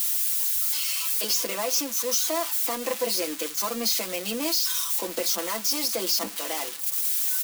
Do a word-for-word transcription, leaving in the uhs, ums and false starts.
Els treballs en fusta tant representen formes femenines com personatges del santoral.